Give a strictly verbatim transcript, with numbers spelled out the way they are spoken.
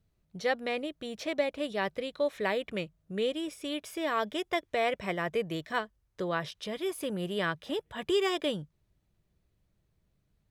जब मैंने पीछे बैठे यात्री को फ्लाइट में मेरी सीट से आगे तक पैर फैलाते देखा तो आश्चर्य से मेरी आँखें फटी रह गईं।